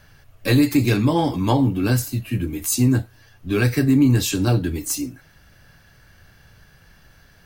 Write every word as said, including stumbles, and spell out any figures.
Elle est également membre de l'Institut de médecine de l'Académie nationale de médecine.